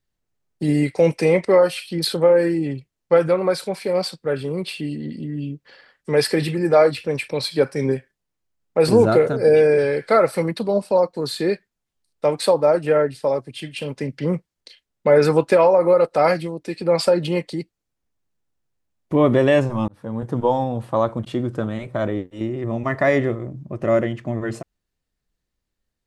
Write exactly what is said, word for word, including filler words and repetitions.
E com o tempo eu acho que isso vai vai dando mais confiança pra gente e e mais credibilidade pra gente conseguir atender. Mas Luca, Exatamente. eh, cara, foi muito bom falar com você. Estava com saudade já de falar contigo, tinha um tempinho, mas eu vou ter aula agora à tarde, eu vou ter que dar uma saidinha aqui. Pô, beleza, mano. Foi muito bom falar contigo também, cara. E vamos marcar aí de outra hora a gente conversar.